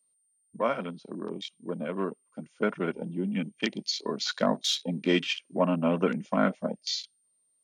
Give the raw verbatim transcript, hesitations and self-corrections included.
Violence arose whenever Confederate and Union pickets or scouts engaged one another in firefights.